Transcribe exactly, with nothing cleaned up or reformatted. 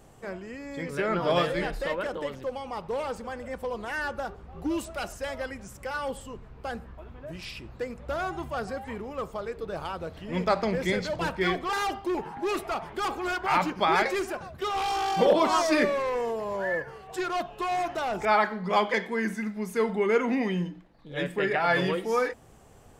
Ali. Tinha que ser uma não, dose, hein? Até que ia ter que tomar uma dose, mas ninguém falou nada. Gusta segue ali descalço. Tá, vixe, tentando fazer firula. Eu falei tudo errado aqui. Não tá tão Recebeu, quente porque... Bateu, Glauco! Gusta! Glauco no rebote! Rapaz. Letícia! Gol! Oxi! Tirou todas! Caraca, o Glauco é conhecido por ser o goleiro ruim. E aí foi... Aí foi...